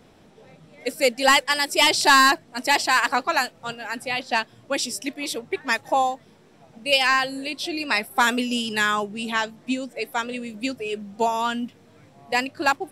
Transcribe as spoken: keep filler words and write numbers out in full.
It's a delight. And Auntie Aisha, Auntie Aisha, I can call on Auntie Aisha when she's sleeping. She'll pick my call. They are literally my family now. We have built a family. We've built a bond. Danny Kulapo